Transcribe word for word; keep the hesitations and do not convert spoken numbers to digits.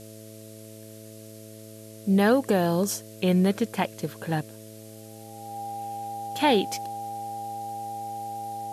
No girls in the detective club. Kate